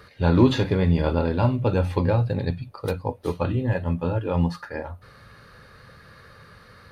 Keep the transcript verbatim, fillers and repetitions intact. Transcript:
La luce che veniva dalle lampade affogate nelle piccole coppe opaline del lampadario della moschea.